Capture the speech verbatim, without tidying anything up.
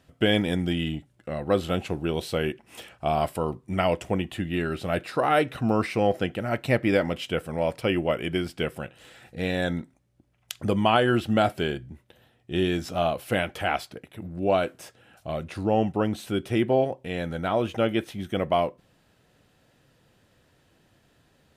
been in the uh, residential real estate uh, for now twenty-two years, and I tried commercial thinking, oh, it can't be that much different. Well, I'll tell you what, it is different. And the Myers method is uh, fantastic. What uh, Jerome brings to the table and the knowledge nuggets he's going to about